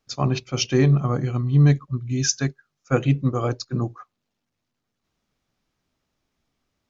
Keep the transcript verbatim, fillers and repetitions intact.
zwar nicht verstehen, aber ihre Mimik und Gestik verrieten bereits genug.